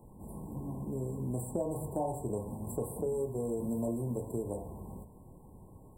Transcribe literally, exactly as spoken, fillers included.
נושא המחקר שלו, צופה בנמלים בטבע.